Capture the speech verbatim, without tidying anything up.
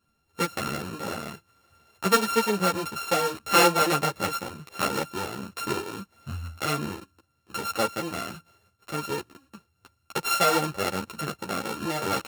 And uh, I think it's just important to stay, stay one other person, stay with you and you, and just go from there, because it, it's so important to talk about it, you know, like,